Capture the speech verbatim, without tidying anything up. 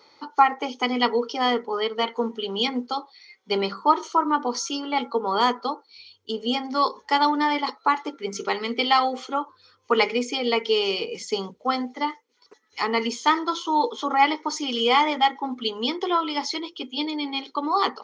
partes están en la búsqueda de poder dar cumplimiento de mejor forma posible al comodato y viendo cada una de las partes, principalmente la U F R O, por la crisis en la que se encuentra, analizando su, sus reales posibilidades de dar cumplimiento a las obligaciones que tienen en el comodato.